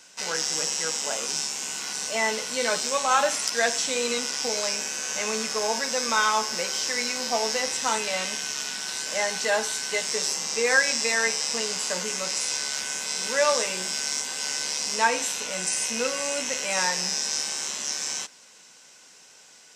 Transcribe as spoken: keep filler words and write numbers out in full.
towards with your blade. And, you know, do a lot of stretching and pulling. And when you go over the mouth, make sure you hold that tongue in and just get this very, very clean so he looks really nice and smooth and